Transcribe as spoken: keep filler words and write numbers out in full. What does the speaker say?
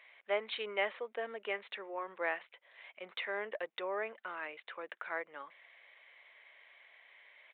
Then she nestled them against her warm breast and turned adoring eyes toward the cardinal.